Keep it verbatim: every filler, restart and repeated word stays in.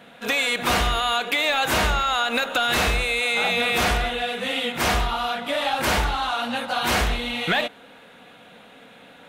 दीपा के अजान ताई दीपा के अजान ताई।